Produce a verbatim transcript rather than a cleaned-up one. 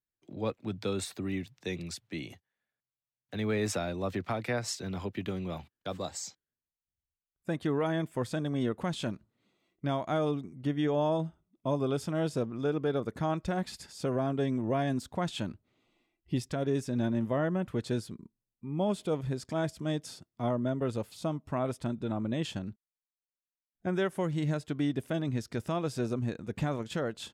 what would those three things be? Anyways, I love your podcast and I hope you're doing well. God bless. Thank you, Ryan, for sending me your question. Now, I'll give you all, all the listeners, a little bit of the context surrounding Ryan's question. He studies in an environment which is most of his classmates are members of some Protestant denomination, and therefore he has to be defending his Catholicism, the Catholic Church,